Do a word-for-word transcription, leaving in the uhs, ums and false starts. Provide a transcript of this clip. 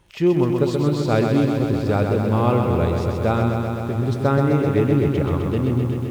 چھُ مُلکَس منٛز ساروِی کھۄتہٕ زِیٛادٕ مال ڈُلٲے سپدان تہٕ ہندوستانی ریلوے چہِ آمدنی ہُنٛد